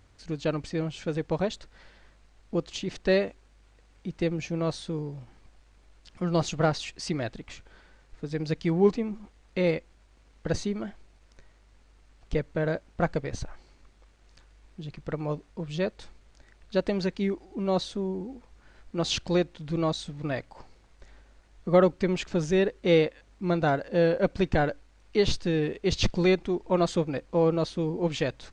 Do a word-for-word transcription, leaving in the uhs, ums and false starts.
root já não precisamos fazer para o resto. Outro Shift E e temos o nosso, os nossos braços simétricos. Fazemos aqui o último, é para cima, que é para, para a cabeça. Vamos aqui para modo objeto. Já temos aqui o nosso, o nosso esqueleto do nosso boneco. Agora o que temos que fazer é mandar uh, aplicar este, este esqueleto ao nosso, ao nosso objeto.